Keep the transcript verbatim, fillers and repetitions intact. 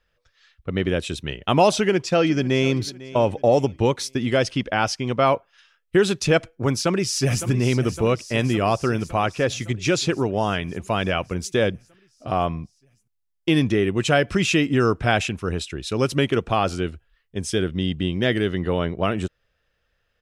But maybe that's just me. I'm also going to tell you the names of all the books that you guys keep asking about. Here's a tip. When somebody says somebody the name says, of the book and the author in the podcast, you can just hit rewind and find out. But instead, um, inundated, which I appreciate your passion for history. So let's make it a positive instead of me being negative and going, why don't you just